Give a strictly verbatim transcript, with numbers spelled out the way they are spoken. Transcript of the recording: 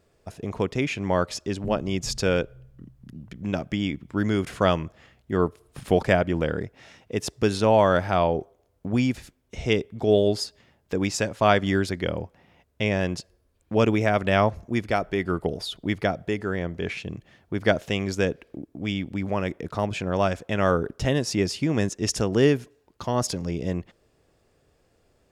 in quotation marks, is what needs to not be removed from your vocabulary. It's bizarre how we've hit goals that we set five years ago. And what do we have now? We've got bigger goals. We've got bigger ambition. We've got things that we, we want to accomplish in our life. And our tendency as humans is to live constantly in